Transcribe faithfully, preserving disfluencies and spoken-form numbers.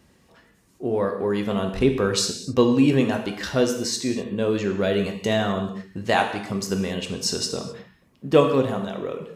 or, or even on papers, believing that because the student knows you're writing it down, that becomes the management system. Don't go down that road.